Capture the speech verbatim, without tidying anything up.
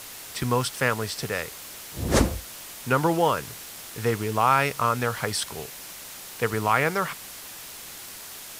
to most families today. Number one, they rely on their high school. They rely on their